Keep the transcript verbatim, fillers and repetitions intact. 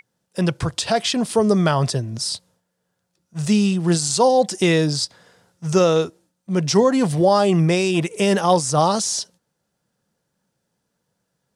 and the protection from the mountains, the result is the majority of wine made in Alsace